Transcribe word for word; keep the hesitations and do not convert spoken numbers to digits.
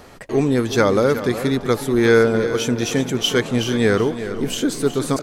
U mnie w dziale w tej chwili pracuje osiemdziesięciu trzech inżynierów i wszyscy to są